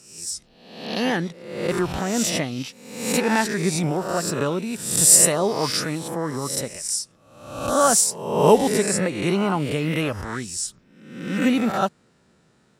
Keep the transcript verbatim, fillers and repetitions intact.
And if your plans change, Ticketmaster gives you more flexibility to sell or transfer your tickets. Plus, mobile tickets make getting in on game day a breeze. You can even cut